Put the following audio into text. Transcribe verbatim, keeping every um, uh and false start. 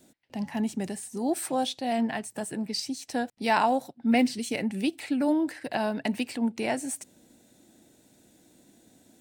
dann kann ich mir das so vorstellen, als dass in Geschichte ja auch menschliche Entwicklung, äh, Entwicklung der Systeme